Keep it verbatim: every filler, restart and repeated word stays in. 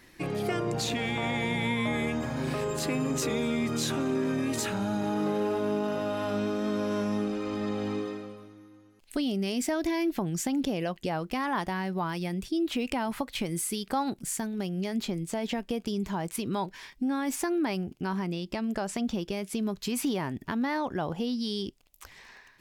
一串清似璀璨。歡迎你收聽逢星期六由加拿大華人天主教福傳事工生命恩泉製作嘅電台節目《愛生命》，我係你今個星期嘅節目主持人阿 Mel 盧希義。